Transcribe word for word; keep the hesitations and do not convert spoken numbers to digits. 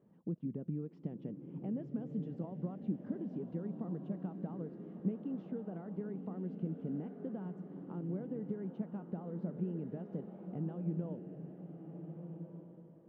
with U W Extension. And this message is all brought to you courtesy of Dairy Farmer Checkoff Dollars, making sure that our dairy farmers can connect the dots on where their dairy checkoff dollars are being invested. And now you know.